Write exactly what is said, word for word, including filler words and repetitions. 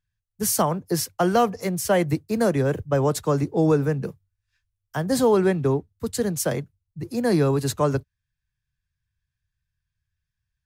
This sound is allowed inside the inner ear by what's called the oval window. And this oval window puts it inside the inner ear, which is called the